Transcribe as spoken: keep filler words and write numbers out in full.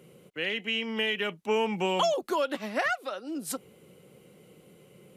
Baby made a boom boom. Oh, good heavens!